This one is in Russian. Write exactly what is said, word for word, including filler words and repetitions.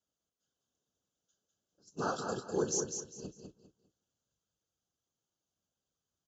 Знахарь Кольский.